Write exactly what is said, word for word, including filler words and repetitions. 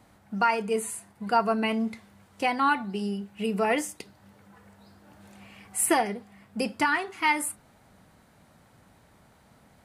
by this government cannot be reversed? Sir, the time has